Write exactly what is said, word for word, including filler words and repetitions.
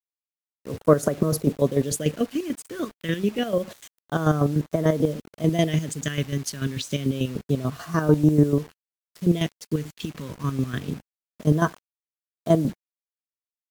of course, like most people, they're just like, okay, it's built, down you go. Um, and I did, and then I had to dive into understanding, you know, how you connect with people online, and not, and